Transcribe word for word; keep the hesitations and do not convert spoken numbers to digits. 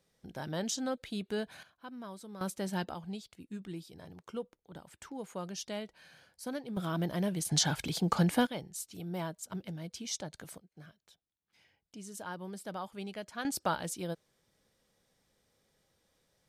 Dimensional People haben Mausomas deshalb auch nicht wie üblich in einem Club oder auf Tour vorgestellt, sondern im Rahmen einer wissenschaftlichen Konferenz, die im März am M I T stattgefunden hat. Dieses Album ist aber auch weniger tanzbar als ihre